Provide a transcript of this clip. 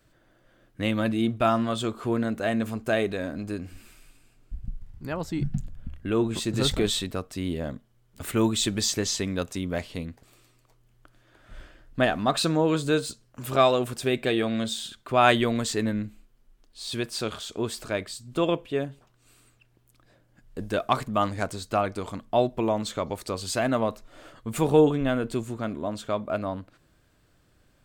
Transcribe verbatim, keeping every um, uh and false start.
Nee, maar die baan was ook gewoon aan het einde van tijden. De ja, was die... Logische discussie dat die... Uh, of logische beslissing dat die wegging. Maar ja, Max en Moritz dus. Verhaal over twee K jongens. Qua jongens in een Zwitsers-Oostenrijks dorpje. De achtbaan gaat dus dadelijk door een Alpenlandschap. Oftewel, ze zijn er wat verhoging aan de toevoegen aan het landschap. En dan